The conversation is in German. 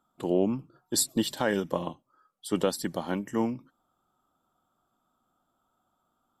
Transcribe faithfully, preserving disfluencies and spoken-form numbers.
Syndrom ist nicht heilbar, so dass die Behandlung